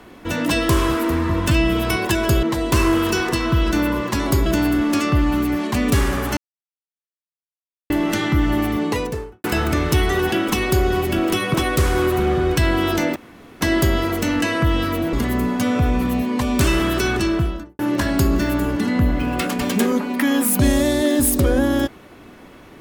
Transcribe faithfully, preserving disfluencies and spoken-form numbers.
O'tkazib